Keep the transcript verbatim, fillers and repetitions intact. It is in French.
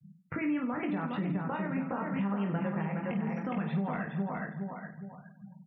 premium luggage options, buttery soft Italian leather bags, and so much more.